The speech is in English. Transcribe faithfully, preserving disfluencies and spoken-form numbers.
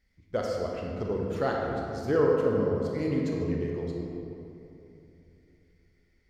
Best selection, Kubota tractors, zero-turn mowers, and utility vehicles.